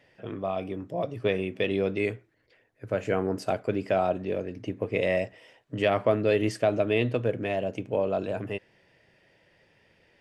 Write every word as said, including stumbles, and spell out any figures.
Ehm, vaghi un po' di quei periodi e facevamo un sacco di cardio, del tipo che già quando il riscaldamento per me era tipo l'allename